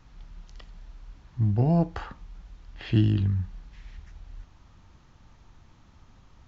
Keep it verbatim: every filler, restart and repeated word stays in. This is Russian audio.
боб фильм